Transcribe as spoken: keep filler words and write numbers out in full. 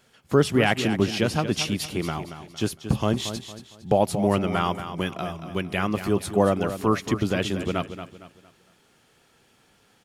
First reaction was just how the Chiefs came out, just punched Baltimore in the mouth, went, um, went down the field, scored on their first two possessions, went up